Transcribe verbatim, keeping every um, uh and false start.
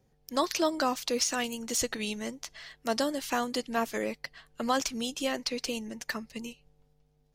Not long after signing this agreement, Madonna founded Maverick, a multimedia entertainment company.